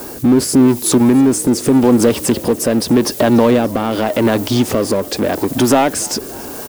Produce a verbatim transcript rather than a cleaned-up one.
müssen zu mindestens fünfundsechzig Prozent mit erneuerbarer Energie versorgt werden. Du sagst,